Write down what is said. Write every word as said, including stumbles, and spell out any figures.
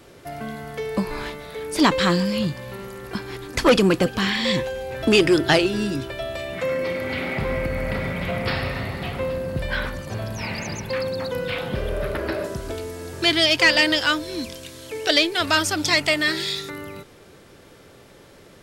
โอ้สลับพาเอ้ยทำไมยังไม่เตอป้ามีเรื่องไอ้ไม่เรื่องไอ้การแล้วหนึ่งอ๋อไปเล่นหน่อบางสมชายแต่นะ